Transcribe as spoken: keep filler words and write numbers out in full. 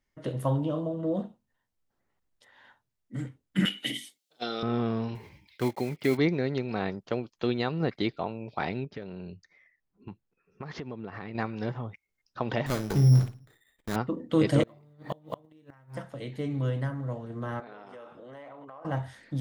Trưởng phòng như ông mong muốn? Ờ, tôi cũng chưa biết nữa, nhưng mà trong tôi nhắm là chỉ còn khoảng chừng maximum là hai năm nữa thôi, không thể hơn được. Ừ. Đó, Tôi, tôi thì thấy tôi ông, ông, ông đi làm chắc phải trên mười năm rồi mà bây giờ cũng nghe ông nói là